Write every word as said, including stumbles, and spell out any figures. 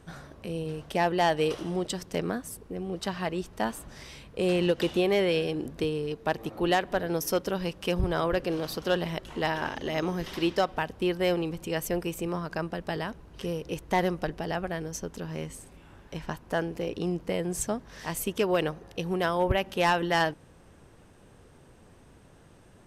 eh, que habla de muchos temas, de muchas aristas. Eh, lo que tiene de, de particular para nosotros es que es una obra que nosotros la, la, la hemos escrito a partir de una investigación que hicimos acá en Palpalá, que estar en Palpalá para nosotros es, es bastante intenso. Así que bueno, es una obra que habla